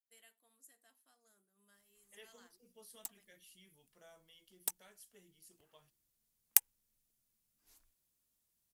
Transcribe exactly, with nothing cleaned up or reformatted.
como você tá falando, mas... Ele é como lá. se fosse um aplicativo para meio que evitar desperdício por parte